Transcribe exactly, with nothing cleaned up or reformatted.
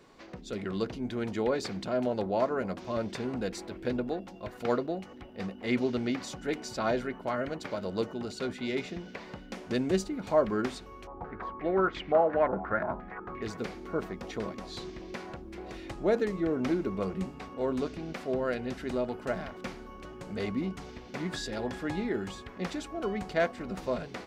So you're looking to enjoy some time on the water in a pontoon that's dependable, affordable, and able to meet strict size requirements by the local association? Then Misty Harbor's Explorer Small Watercraft is the perfect choice. Whether you're new to boating or looking for an entry-level craft, maybe you've sailed for years and just want to recapture the fun.